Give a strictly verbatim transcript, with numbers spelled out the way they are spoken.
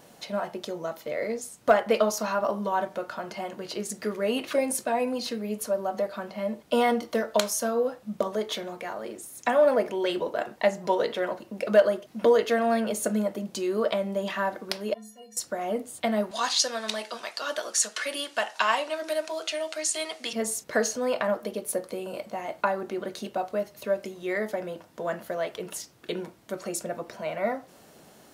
channel. I think you'll love theirs. But they also have a lot of book content, which is great for inspiring me to read, so I love their content. And they're also bullet journal galleys. I don't want to like label them as bullet journal people, but like bullet journaling is something that they do, and they have really aesthetic spreads. And I watch them and I'm like, oh my god, that looks so pretty. But I've never been a bullet journal person because personally I don't think it's something that I would be able to keep up with throughout the year if I made one for like in, in replacement of a planner.